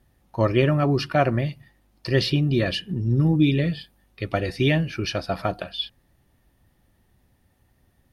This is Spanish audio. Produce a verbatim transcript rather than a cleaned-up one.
corrieron a buscarme tres indias núbiles que parecían sus azafatas.